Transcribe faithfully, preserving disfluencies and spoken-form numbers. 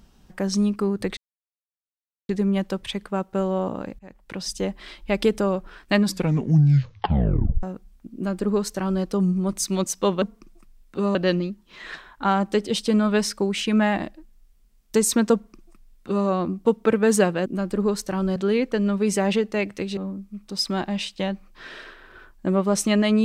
zákazníků, takže kdy mě to překvapilo, jak prostě, jak je to na jednu stranu uniká. Na druhou stranu je to moc, moc povedený. A teď ještě nově zkoušíme, teď jsme to uh, poprvé zavedli, na druhou stranu jedli ten nový zážitek, takže to jsme ještě, nebo vlastně není